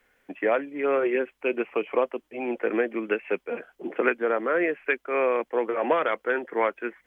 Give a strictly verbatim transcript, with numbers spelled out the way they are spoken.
este desfășurată prin intermediul D S P. Înțelegerea mea este că programarea pentru acest